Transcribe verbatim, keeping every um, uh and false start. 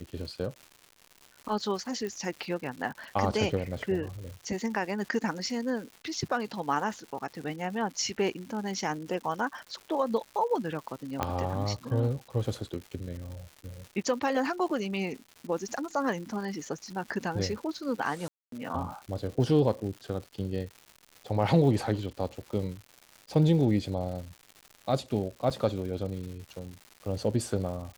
계셨어요? 아 저 사실 잘 기억이 안 나요. 아 잘 근데 기억이 안 그 나시구나. 네. 제 생각에는 그 당시에는 피시방이 더 많았을 것 같아요. 왜냐하면 집에 인터넷이 안 되거나 속도가 너무 느렸거든요 그때 아 당시는. 그러 그러셨을 수도 있겠네요. 네. 이천팔 년 한국은 이미 뭐지 짱짱한 인터넷이 있었지만 그 당시 네. 호주는 아니었거든요. 아 맞아요. 호주가 또 제가 느낀 게 정말 한국이 살기 좋다. 쪼끔 선진국이지만 아직도 아직까지도 여전히 좀 그런 서비스나